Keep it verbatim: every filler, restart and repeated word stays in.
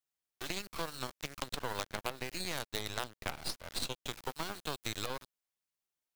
Lincoln incontrò la cavalleria dei Lancaster sotto il comando di Lord